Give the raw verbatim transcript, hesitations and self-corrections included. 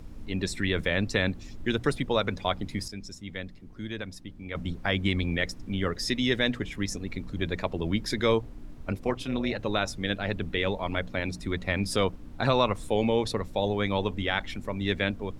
industry event, and you're the first people I've been talking to since this event concluded. I'm speaking of the iGaming Next New York City event, which recently concluded a couple of weeks ago. Unfortunately, at the last minute, I had to bail on my plans to attend, so I had a lot of FOMO sort of following all of the action from the event, both